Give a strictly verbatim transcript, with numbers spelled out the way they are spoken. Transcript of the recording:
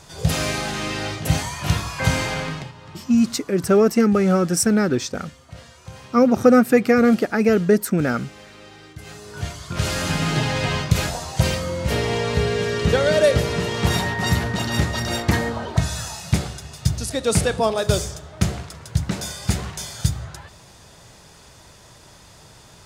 هیچ ارتباطی هم با این حادثه نداشتم، اما با خودم فکر کردم که اگر بتونم Just get your step on like this.